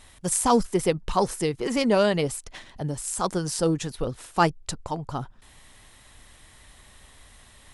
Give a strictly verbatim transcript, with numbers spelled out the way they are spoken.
The South is impulsive, is in earnest, and the Southern soldiers will fight to conquer.